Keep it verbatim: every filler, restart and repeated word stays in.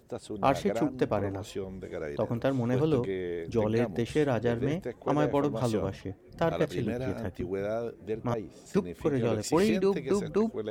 আর সে ছুটতে পারে না। তখন তার মনে হলো জলের দেশে রাজার মেয়ে আমায় বড় ভালোবাসে, তার কাছে লুকিয়ে থাকি। চুপ করে জলে পড়েই ডুব ডুব ডুব